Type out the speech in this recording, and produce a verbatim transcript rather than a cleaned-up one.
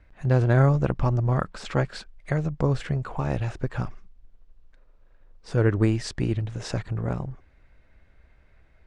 and as an arrow that upon the mark strikes ere the bowstring quiet hath become, so did we speed into the second realm.